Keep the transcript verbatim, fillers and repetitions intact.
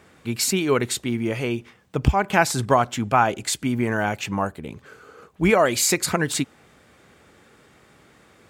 C E O at Expivia. Hey, the podcast is brought to you by Expivia Interaction Marketing. We are a six hundred seat